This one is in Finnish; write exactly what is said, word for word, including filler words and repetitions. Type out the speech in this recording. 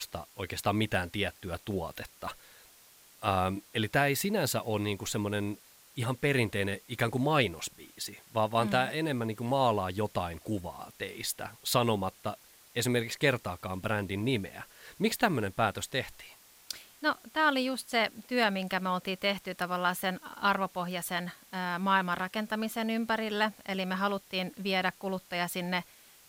oikeastaan mitään tiettyä tuotetta. Ähm, eli tämä ei sinänsä ole niinku semmoinen ihan perinteinen ikään kuin mainosbiisi, vaan, vaan mm. tämä enemmän niinku maalaa jotain kuvaa teistä, sanomatta esimerkiksi kertaakaan brändin nimeä. Miksi tämmöinen päätös tehtiin? No, tämä oli just se työ, minkä me oltiin tehty tavallaan sen arvopohjaisen ää, maailman rakentamisen ympärille. Eli me haluttiin viedä kuluttaja sinne